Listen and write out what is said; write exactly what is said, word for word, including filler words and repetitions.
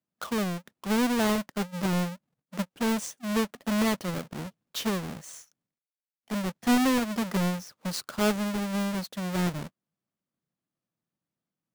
cloak grew light of blue, the place looked unutterably cheerless, and the thunder of the guns was causing the windows to rattle.